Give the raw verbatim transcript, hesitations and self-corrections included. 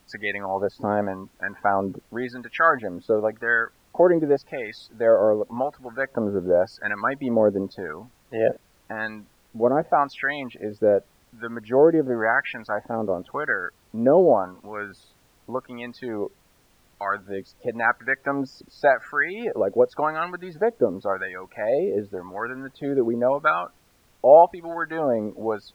investigating all this time and, and found reason to charge him. So, like, there, according to this case, there are multiple victims of this, and it might be more than two. Yeah. And what I found strange is that the majority of the reactions I found on Twitter, no one was looking into, are the kidnapped victims set free? Like, what's going on with these victims? Are they okay? Is there more than the two that we know about? All people were doing was